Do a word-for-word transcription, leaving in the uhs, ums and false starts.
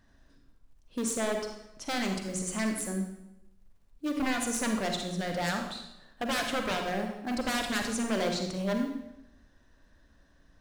He said, turning to Missus Hanson, "You can answer some questions, no doubt, about your brother and about matters in relation to him."